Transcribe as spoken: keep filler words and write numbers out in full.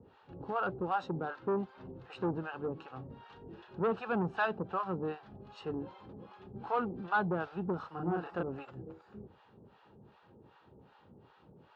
כל התורה שבעל פה, יש לו את זה מרבי עקיבא. רבי עקיבא נמצא את התואר הזה של כל מה דאביד רחמנא לטב דוד.